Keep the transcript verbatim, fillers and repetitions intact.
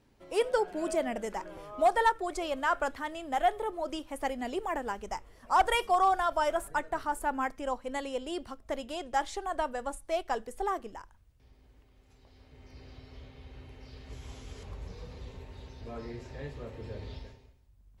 ಇಂದು ಪೂಜೆ ನಡೆದಿದೆ. ಮೊದಲ ಪೂಜೆಯನ್ನ ಪ್ರಧಾನಿ ನರೇಂದ್ರ ಮೋದಿ ಹೆಸರಿನಲ್ಲಿ ಮಾಡಲಾಗಿದೆ. ಆದರೆ ಕೊರೋನಾ ವೈರಸ್ ಅಟ್ಟಹಾಸ ಮಾಡ್ತಿರೋ ಹಿನ್ನೆಲೆಯಲ್ಲಿ ಭಕ್ತರಿಗೆ ದರ್ಶನದ ವ್ಯವಸ್ಥೆ ಕಲ್ಪಿಸಲಾಗಿಲ್ಲ.